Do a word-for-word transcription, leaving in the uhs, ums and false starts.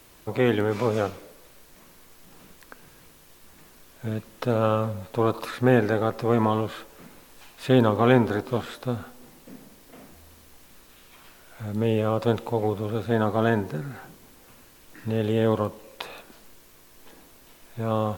keeli või põhjal. Et äh, tuletaks meelde ka, et võimalus seinakalendrit osta. Meie adventkoguduse seinakalender, neli eurot. Ja